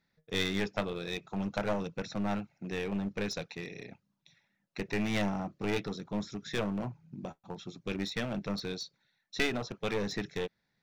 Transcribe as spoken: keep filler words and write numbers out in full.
Eh, yo he estado de, como encargado de personal de una empresa que, que tenía proyectos de construcción, ¿no?, bajo su supervisión. Entonces, sí, no se podría decir que